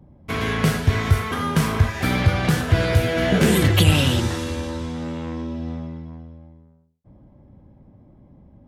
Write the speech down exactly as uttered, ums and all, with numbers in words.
New game.